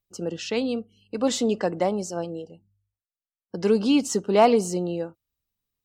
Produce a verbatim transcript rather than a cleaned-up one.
этим решением и больше никогда не звонили. Другие цеплялись за нее.